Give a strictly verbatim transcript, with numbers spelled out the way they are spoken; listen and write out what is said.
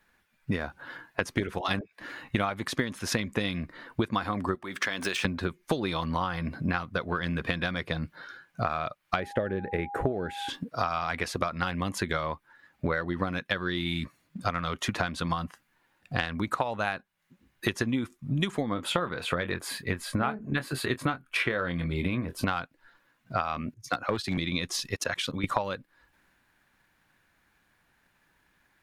Yeah, that's beautiful. And, you know, I've experienced the same thing with my home group. We've transitioned to fully online now that we're in the pandemic. And uh, I started a course, uh, I guess about nine months ago, where we run it every, I don't know, two times a month. And we call that, it's a new new form of service, right? It's it's not necessary. It's not chairing a meeting. It's not um, it's not hosting a meeting. It's it's actually, we call it